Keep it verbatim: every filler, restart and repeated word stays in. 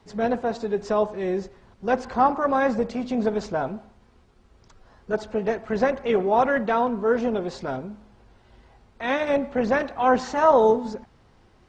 it's manifested itself is, let's compromise the teachings of Islam, let's pre present a watered down version of Islam, and present ourselves